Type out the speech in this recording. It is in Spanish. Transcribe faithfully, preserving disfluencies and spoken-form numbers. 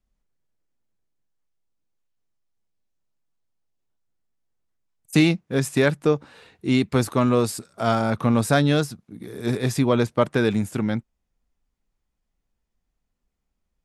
Sí, es cierto. Y pues con los, ah, con los años eh, es igual, es parte del instrumento.